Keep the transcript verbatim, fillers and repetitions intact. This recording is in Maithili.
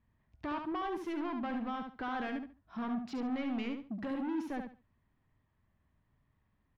तापमान सेहो बढ़बाक कारण हम चेन्नई में गर्मी सँ